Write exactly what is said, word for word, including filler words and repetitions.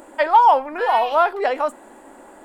ไอ้ล่อมึงนึกออกว่ากูอยากให้เขา